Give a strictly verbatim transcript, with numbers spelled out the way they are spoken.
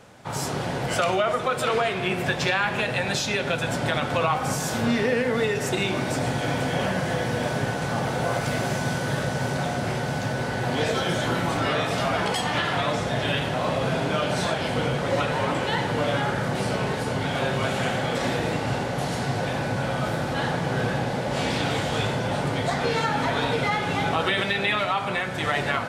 So whoever puts it away needs the jacket and the shield because it's going to put off serious heat. Oh, we have an inhaler up and empty right now.